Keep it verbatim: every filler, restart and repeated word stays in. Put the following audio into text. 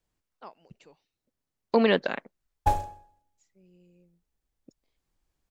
No, mucho. Un minuto. Sí.